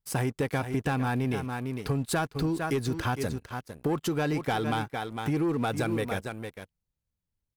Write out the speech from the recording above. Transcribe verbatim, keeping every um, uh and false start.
साहित्यका पिता मानिने थुन्चाथु एजुथाचन पोर्चुगाली कालमा तिरुरमा जन्मेका